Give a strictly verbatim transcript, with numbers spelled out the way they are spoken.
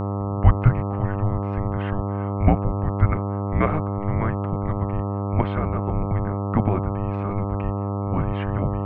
ꯕꯨꯙꯒꯤ ꯈꯣꯏꯔꯣꯜꯁꯤꯡꯗꯁꯨ ꯃꯄꯨ ꯕꯨꯙꯅ ꯉꯥꯏꯍꯥꯛ ꯅꯨꯡꯉꯥꯏꯊꯣꯛꯅꯕꯒꯤ ꯃꯁꯥꯟꯅ ꯑꯃ ꯑꯣꯏꯅ ꯀꯕꯥꯗꯗꯤ ꯁꯥꯟꯅꯕꯒꯤ ꯋꯥꯔꯤꯁꯨ ꯌꯥꯎꯏ꯫